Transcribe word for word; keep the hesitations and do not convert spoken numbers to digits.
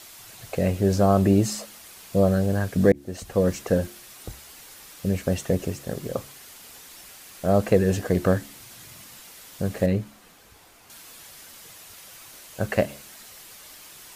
Okay, the zombies. Hold on, I'm gonna have to break this torch to finish my staircase. There we go. Okay, there's a creeper. Okay. Okay.